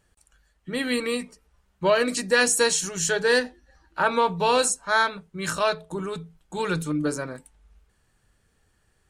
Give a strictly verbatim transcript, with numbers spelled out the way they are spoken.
میبینید با اینکه دستش رو شده اما باز هم میخواد گولتون بزنه.